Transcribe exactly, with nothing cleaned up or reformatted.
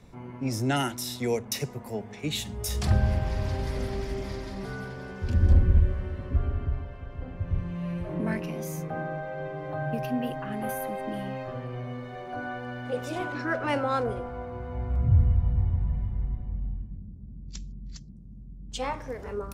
He's not your typical patient. Marcus, you can be honest with me. It didn't hurt my mommy. Jack hurt my mom.